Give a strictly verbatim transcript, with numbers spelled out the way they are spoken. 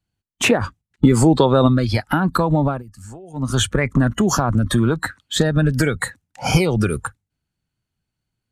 Tja, je voelt al wel een beetje aankomen waar dit volgende gesprek naartoe gaat natuurlijk. Ze hebben het druk. Heel druk.